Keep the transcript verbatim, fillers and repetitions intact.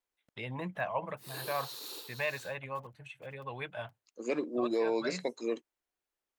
لإن أنت عمرك ما هتعرف تمارس أي رياضة وتمشي في أي رياضة ويبقى غير و مستواك فيها كويس وجسمك غير